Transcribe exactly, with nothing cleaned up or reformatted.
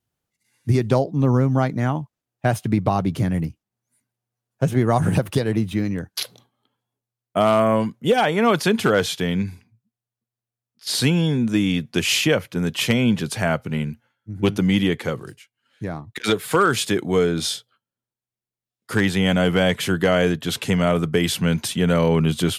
the adult in the room right now has to be Bobby Kennedy. Has to be Robert F. Kennedy Junior Um, yeah, you know, it's interesting seeing the the shift and the change that's happening mm-hmm. with the media coverage. Yeah. Because at first it was crazy anti-vaxxer guy that just came out of the basement, you know, and is just